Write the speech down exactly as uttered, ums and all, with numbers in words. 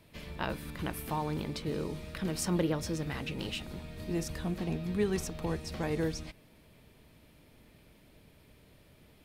of kind of falling into kind of somebody else's imagination. This company really supports writers.